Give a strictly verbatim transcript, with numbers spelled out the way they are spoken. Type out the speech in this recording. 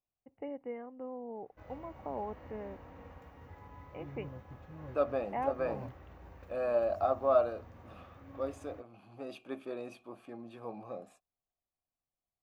e perdendo uma com a outra. Enfim. Tá bem, é tá bem. É, agora, quais são minhas preferências por filme de romance?